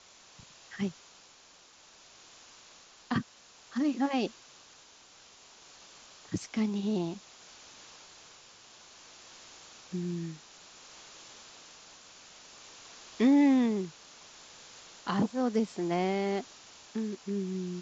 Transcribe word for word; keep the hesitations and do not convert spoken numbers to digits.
はい。あ、はいはい。確かに。うん。うん。あ、そうですね。うんうんうん。